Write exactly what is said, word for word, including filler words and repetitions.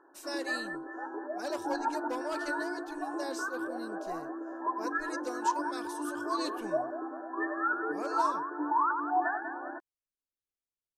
فرین. ولی خود دیگه با ما که نمیتونین درس بخونین که، باید برید دانشگاه مخصوص خودتون. والا